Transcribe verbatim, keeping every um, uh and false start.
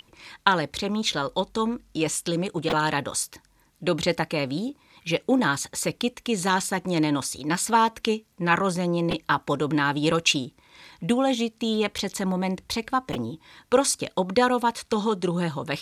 Ale přemýšlel o tom, jestli mi udělá radost. Dobře také ví, že u nás se kytky zásadně nenosí na svátky, narozeniny a podobná výročí. Důležitý je přece moment překvapení, prostě obdarovat toho druhého ve